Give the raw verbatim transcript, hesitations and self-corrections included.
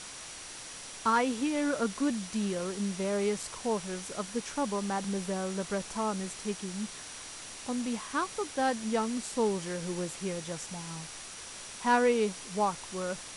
I hear a good deal in various quarters of the trouble Mademoiselle Le Breton is taking on behalf of that young soldier who was here just now, Harry Warkworth.